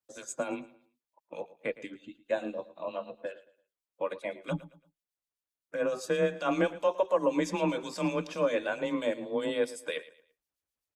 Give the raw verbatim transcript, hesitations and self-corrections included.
están objetificando a una mujer, por ejemplo. Pero sí, también un poco por lo mismo me gusta mucho el anime muy, este,